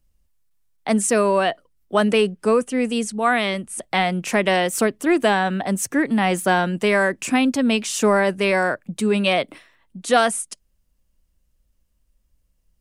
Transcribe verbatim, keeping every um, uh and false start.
And so when they go through these warrants and try to sort through them and scrutinize them, they are trying to make sure they're doing it just